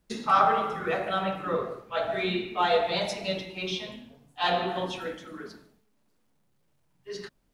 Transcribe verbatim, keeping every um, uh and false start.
poverty through economic growth by, by advancing education, agriculture, and tourism. This